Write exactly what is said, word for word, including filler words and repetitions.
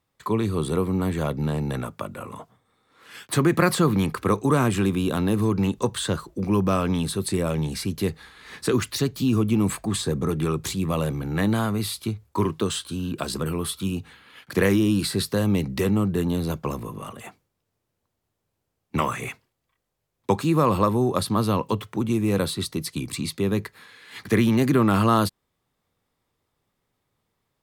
školy ho zrovna žádné nenapadalo. Co by pracovník pro urážlivý a nevhodný obsah u globální sociální sítě se už třetí hodinu v kuse brodil přívalem nenávisti, krutostí a zvrhlostí, které její systémy dennodenně zaplavovaly. Nohy. Pokýval hlavou a smazal odpudivě rasistický příspěvek, který někdo nahlásil